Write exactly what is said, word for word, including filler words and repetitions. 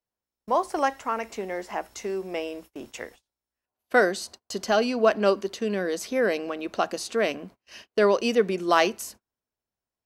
Most electronic tuners have two main features. First, to tell you what note the tuner is hearing when you pluck a string, there will either be lights